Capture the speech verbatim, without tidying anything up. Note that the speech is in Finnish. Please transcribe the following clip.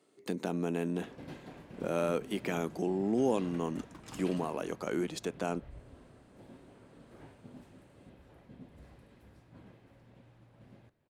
Sitten tämmönen ö, ikään kuin luonnon jumala, joka yhdistetään